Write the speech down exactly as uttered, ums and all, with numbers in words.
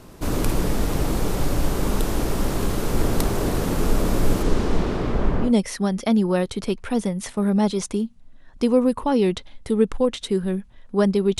Eunuchs went anywhere to take presents for Her Majesty. They were required to report to her when they returned